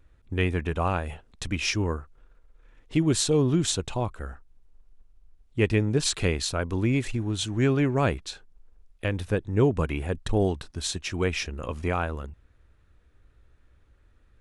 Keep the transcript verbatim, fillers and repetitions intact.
Neither did I, to be sure. He was so loose a talker. Yet in this case I believe he was really right, and that nobody had told the situation of the island.